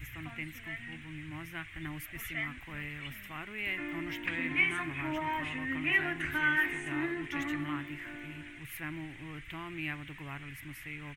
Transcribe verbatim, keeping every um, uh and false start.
Stvarno teniskom klubu Mimoza na uspjesima koje ostvaruje. Ono što je nama važno kao lokalne zajednice jeste da učešće mladih i u svemu tom i evo dogovarali smo se i o